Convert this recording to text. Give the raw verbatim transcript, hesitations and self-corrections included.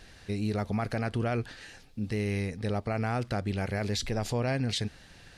i la comarca natural de, de la Plana Alta, Vila-real es queda fora en el sentit